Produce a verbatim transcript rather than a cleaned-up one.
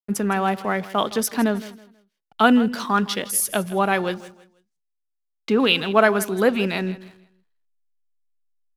in my life where I felt just kind of unconscious of what I was doing and what I was living. And